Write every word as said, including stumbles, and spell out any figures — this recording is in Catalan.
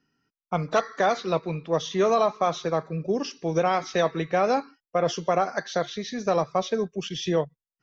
En cap cas la puntuació de la fase de concurs podrà ser aplicada per a superar exercicis de la fase d'oposició.